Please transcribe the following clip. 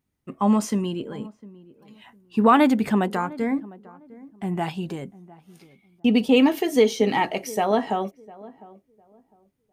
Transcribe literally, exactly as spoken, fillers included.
almost immediately. He wanted to become a doctor, and that he did. He became a physician at Excella Health